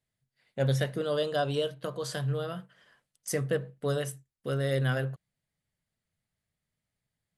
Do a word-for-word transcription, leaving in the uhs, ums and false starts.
Y a pesar que uno venga abierto a cosas nuevas, siempre puedes, pueden haber